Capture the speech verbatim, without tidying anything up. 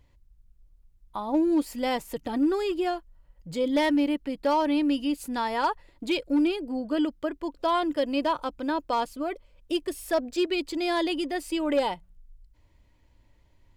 अऊं उसलै सटन्न होई गेआ जेल्लै मेरे पिता होरें मिगी सनाया जे उ'नें गूगल उप्पर भुगतान करने दा अपना पासवर्ड इक सब्जी बेचने आह्‌ले गी दस्सी ओड़ेआ ऐ।